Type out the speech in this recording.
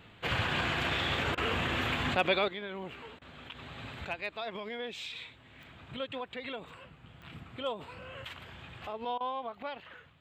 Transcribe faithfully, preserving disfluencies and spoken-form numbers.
Sampai kau gini dulu. Kakek tau ebongi wis. Kilo cuwet dek kilo. Kilo. Allah Akbar.